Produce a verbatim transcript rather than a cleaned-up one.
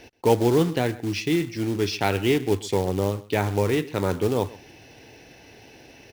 گابورون در گوشه جنوب شرقی بوتسوانا گهواره تمدن